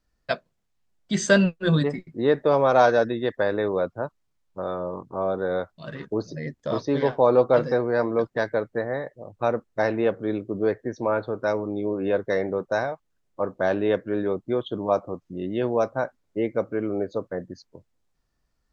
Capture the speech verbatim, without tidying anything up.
आप किस सन में हुई ये थी? ये तो हमारा आज़ादी के पहले हुआ था। अ, और अरे उस भाई, तो उसी आपको को फॉलो याद करते है। हुए हम लोग क्या करते हैं, हर पहली अप्रैल को, जो इकतीस मार्च होता है वो न्यू ईयर का एंड होता है, और पहली अप्रैल जो होती है वो शुरुआत होती है। ये हुआ था एक अप्रैल उन्नीस सौ पैंतीस को।